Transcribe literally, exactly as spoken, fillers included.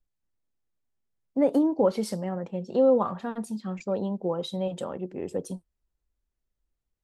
那英国是什么样的天气？因为网上经常说英国是那种，就比如说经